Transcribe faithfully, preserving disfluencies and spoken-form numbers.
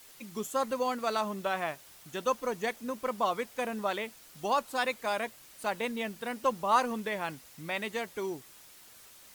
ਗੁੱਸਾ ਦਿਵਾਉਣ ਵਾਲਾ ਹੁੰਦਾ ਹੈ ਜਦੋਂ ਪ੍ਰੋਜੈਕਟ ਨੂੰ ਪ੍ਰਭਾਵਿਤ ਕਰਨ ਵਾਲੇ ਬਹੁਤ ਸਾਰੇ ਕਾਰਕ ਸਾਡੇ ਨਿਯੰਤਰਣ ਤੋਂ ਬਾਹਰ ਹੁੰਦੇ ਹਨ ਮੈਨੇਜਰ ਟੂ